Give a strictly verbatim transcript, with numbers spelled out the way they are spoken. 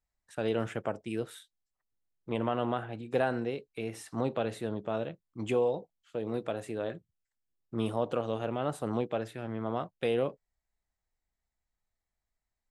salieron repartidos. Mi hermano más grande es muy parecido a mi padre. Yo soy muy parecido a él. Mis otros dos hermanos son muy parecidos a mi mamá, pero